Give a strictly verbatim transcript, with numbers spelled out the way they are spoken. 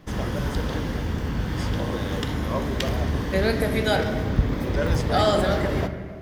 زمان كان في ضرب. اه زمان كان في